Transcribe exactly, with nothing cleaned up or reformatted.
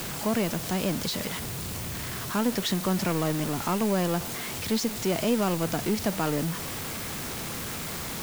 korjata tai entisöidä. Hallituksen kontrolloimilla alueilla kristittyjä ei valvota yhtä paljon